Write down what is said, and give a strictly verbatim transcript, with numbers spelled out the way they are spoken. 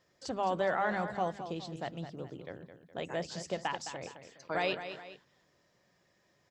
First of all, there are no qualifications that make you a leader. Like, let's just get that straight, right?